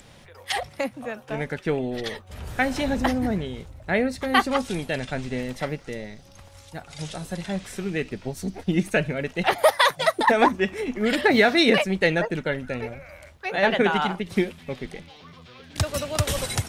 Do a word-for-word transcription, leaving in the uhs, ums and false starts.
でなんか今日配信始める前に「あよろしくお願いします」みたいな感じで喋って「いやほんとあさり早くするで」ってボソってゆうさんに言われて「いや待ってウルタやべえやつみたいになってるから」みたいな。あやべえできるできる。オッケーオッケー。どこどこどこどこ。